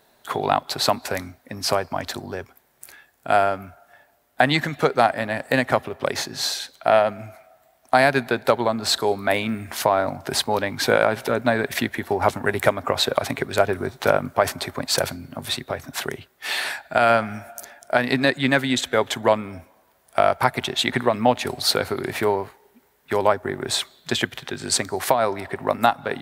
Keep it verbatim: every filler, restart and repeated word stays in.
call out to something inside my tool lib. Um, and you can put that in a, in a couple of places. Um, I added the double underscore main file this morning, so I, I know that a few people haven't really come across it. I think it was added with um, Python two point seven, obviously Python three. Um, and it ne you never used to be able to run uh, packages. You could run modules, so if, if your, your library was distributed as a single file, you could run that, but